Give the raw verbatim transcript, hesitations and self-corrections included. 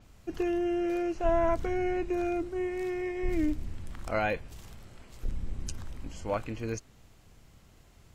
It is happened to me. Alright. I'm just walking through this.